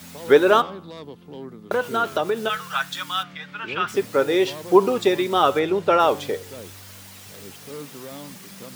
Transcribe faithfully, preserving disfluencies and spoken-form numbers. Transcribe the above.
વેલરામ ભારતના તમિલનાડુ રાજ્યમાં કેન્દ્ર શાસિત પ્રદેશ પુડુચેરીમાં આવેલું તળાવ છે.